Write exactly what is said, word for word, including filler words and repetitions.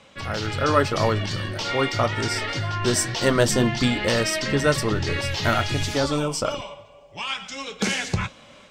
Advertisers. Everybody should always be doing that. Boycott this this M S N B S, because that's what it is. And I'll catch you guys on the other side.